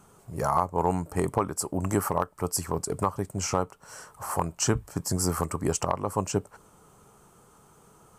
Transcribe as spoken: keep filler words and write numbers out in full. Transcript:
ja, warum PayPal jetzt so ungefragt plötzlich WhatsApp-Nachrichten schreibt von Chip, beziehungsweise von Tobias Stadler von Chip.